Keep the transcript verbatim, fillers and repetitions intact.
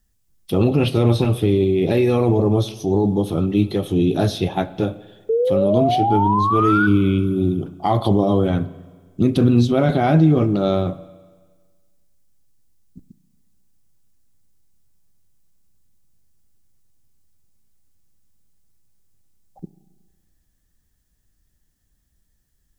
فممكن اشتغل مثلا في اي دوله بره مصر، في اوروبا، في امريكا، في اسيا حتى. فالموضوع مش هيبقى بالنسبه لي عقبه قوي يعني. انت بالنسبه لك عادي ولا؟